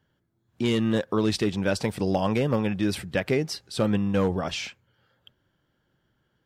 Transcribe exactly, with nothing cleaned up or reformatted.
in early stage investing for the long game. I'm going to do this for decades, so I'm in no rush.